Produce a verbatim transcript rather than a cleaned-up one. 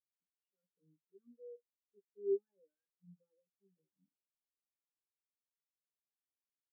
Sharpen's younger sister Lyra and brother Henry.